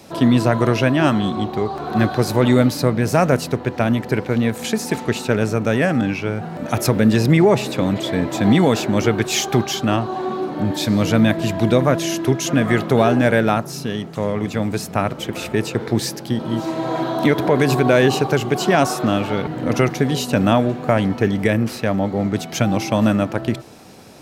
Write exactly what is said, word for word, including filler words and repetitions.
Jakimi zagrożeniami? I tu pozwoliłem sobie zadać to pytanie, które pewnie wszyscy w Kościele zadajemy, że a co będzie z miłością? Czy, czy miłość może być sztuczna? Czy możemy jakieś budować sztuczne, wirtualne relacje i to ludziom wystarczy w świecie pustki? I, i odpowiedź wydaje się też być jasna, że, że oczywiście nauka, inteligencja mogą być przenoszone na takich